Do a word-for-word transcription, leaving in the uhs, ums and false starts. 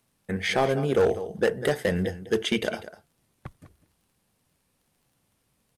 and shot a needle that deafened the cheetah.